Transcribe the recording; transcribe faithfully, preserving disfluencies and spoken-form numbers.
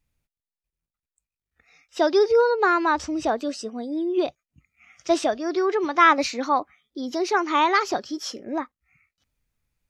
小丢丢的妈妈从小就喜欢音乐，在小丢丢这么大的时候，已经上台拉小提琴了。